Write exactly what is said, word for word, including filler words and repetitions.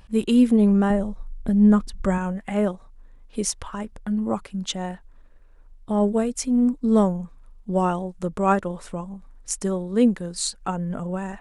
the evening mail and nut brown ale, his pipe and rocking chair, are waiting long while the bridal throng still lingers unaware.